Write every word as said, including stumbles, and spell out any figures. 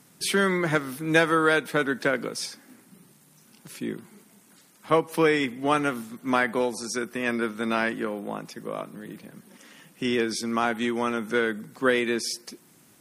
This room have never read Frederick Douglass. A few. Hopefully one of my goals is at the end of the night you'll want to go out and read him. He is, in my view, one of the greatest